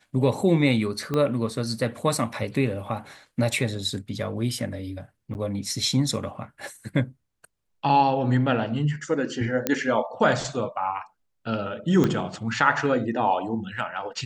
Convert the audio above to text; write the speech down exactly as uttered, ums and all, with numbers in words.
如果后面有车，如果说是在坡上排队了的话，那确实是比较危险的一个。如果你是新手的话，哦，我明白了，您说的其实就是要快速的把呃右脚从刹车移到油门上，然后轻